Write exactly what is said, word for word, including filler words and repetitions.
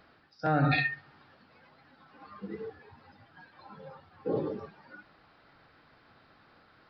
cinq,